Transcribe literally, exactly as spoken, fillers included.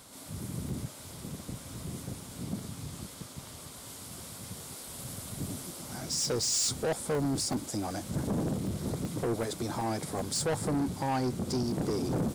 It says Swaffham something on it. Probably where it's been hired from. Swaffham I D B.